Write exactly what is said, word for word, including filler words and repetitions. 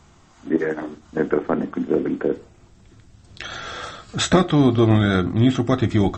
e de persoane cu dizabilități. Statul, domnule ministru, poate fi o